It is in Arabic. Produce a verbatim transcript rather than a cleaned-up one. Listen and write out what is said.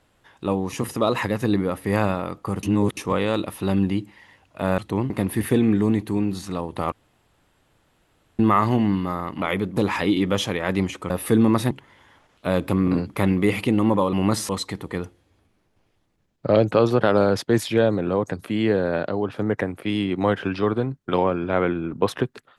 لو شفت بقى الحاجات اللي بيبقى فيها كرتون شوية، الأفلام دي آه، كرتون. كان في فيلم لوني تونز لو تعرف، معاهم آه، لعيبة الحقيقي بشري عادي مش كرتون. فيلم مثلا آه، كان مم. كان بيحكي إن هم بقوا الممثل باسكت وكده. اه انت قصدك على سبيس جام اللي هو كان فيه آه، اول فيلم كان فيه مايكل جوردن اللي هو اللاعب الباسكت.